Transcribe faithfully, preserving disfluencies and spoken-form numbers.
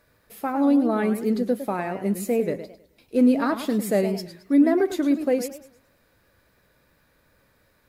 following lines into the file and save it. In the option settings, remember to replace